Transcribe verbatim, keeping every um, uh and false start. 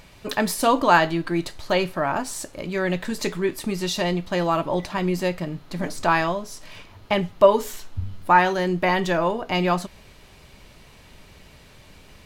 I'm so glad you agreed to play for us. You're an acoustic roots musician. You play a lot of old-time music and different styles, and both violin, banjo, and you also